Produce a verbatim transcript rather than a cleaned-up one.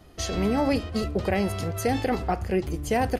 Шереметьевой и Украинским центром открытый театр